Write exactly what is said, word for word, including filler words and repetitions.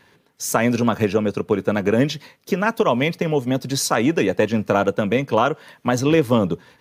saindo de uma região metropolitana grande, que naturalmente tem movimento de saída e até de entrada também, claro, mas levando